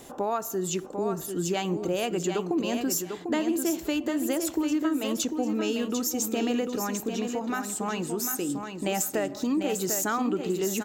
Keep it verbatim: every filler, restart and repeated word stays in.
propostas de cursos e a entrega de documentos devem ser feitas exclusivamente por meio do Sistema Eletrônico de Informações, o S E I. Nesta quinta edição do Trilhas de